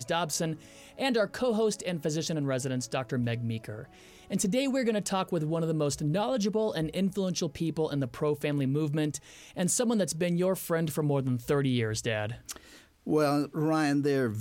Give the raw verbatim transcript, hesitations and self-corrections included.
Dobson, and our co-host and physician-in-residence, Doctor Meg Meeker. And today we're going to talk with one of the most knowledgeable and influential people in the pro-family movement, and someone that's been your friend for more than thirty years, Dad. Well, Ryan, there are